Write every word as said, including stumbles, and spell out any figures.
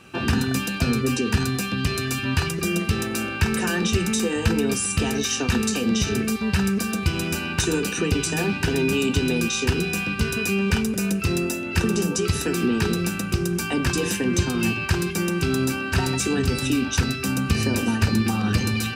the dinner. Can't you turn your scattershot attention to a printer in a new dimension? Print a different me, a different time, back to when the future felt like a mind.